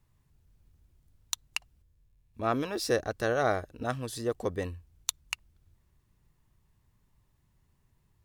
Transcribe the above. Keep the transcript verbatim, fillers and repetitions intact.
Maame no hyɛ atar a n'ahosu yɛ kɔbɛn.